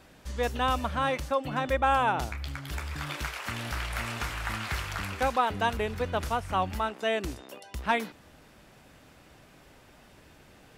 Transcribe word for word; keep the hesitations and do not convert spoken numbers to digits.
Việt Nam hai không hai ba. Các bạn đang đến với tập phát sóng mang tên Hành